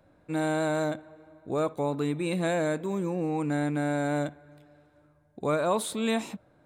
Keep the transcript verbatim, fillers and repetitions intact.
وَاقْضِ بِهَا دُيُونَنَا وَأَصْلِحْ